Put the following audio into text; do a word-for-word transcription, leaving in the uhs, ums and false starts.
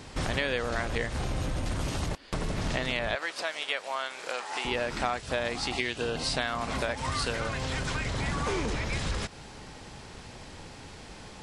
I knew they were around here. And yeah, every time you get one of the uh, cog tags, you hear the sound effect, so...